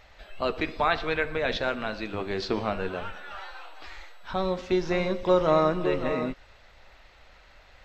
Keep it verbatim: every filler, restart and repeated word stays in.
और फिर पांच मिनट में अशार नाजिल हो गए। सुभान अल्लाह। हाफिज़े कुरान है